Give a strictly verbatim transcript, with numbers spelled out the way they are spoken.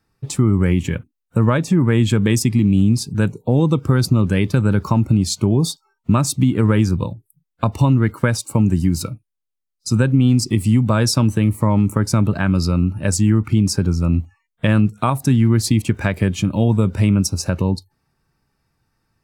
to erasure. The right to erasure basically means that all the personal data that a company stores must be erasable upon request from the user. So that means if you buy something from, for example, Amazon as a European citizen, and after you received your package and all the payments are settled,